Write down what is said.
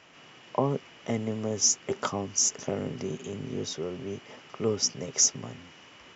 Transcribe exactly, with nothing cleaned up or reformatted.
All anonymous accounts currently in use will be closed next month